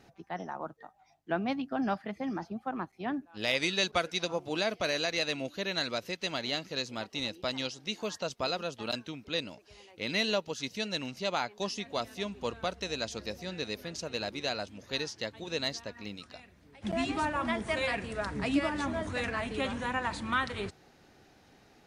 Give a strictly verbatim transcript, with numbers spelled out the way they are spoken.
practicar el aborto. Los médicos no ofrecen más información. La edil del Partido Popular para el área de mujer en Albacete, María Ángeles Martínez Paños, dijo estas palabras durante un pleno. En él la oposición denunciaba acoso y coacción por parte de la Asociación de Defensa de la Vida a las Mujeres que acuden a esta clínica. ¡Viva la mujer! ¡Viva la mujer! Hay que ayudar a las madres.